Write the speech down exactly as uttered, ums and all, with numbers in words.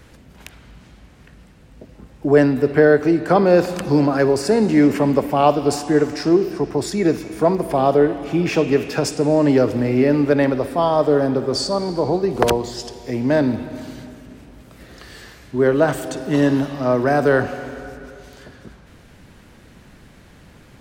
When the Paraclete cometh, whom I will send you from the Father, the Spirit of truth, who proceedeth from the Father, he shall give testimony of me. In the name of the Father, and of the Son, and of the Holy Ghost. Amen. We're left in a rather